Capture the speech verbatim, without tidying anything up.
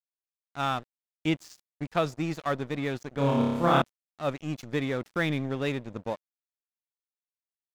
Um, it's because these are the videos that go on the front of each video training related to the book.